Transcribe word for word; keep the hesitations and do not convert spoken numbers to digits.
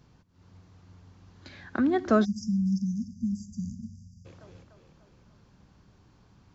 а мне тоже все можно быть простым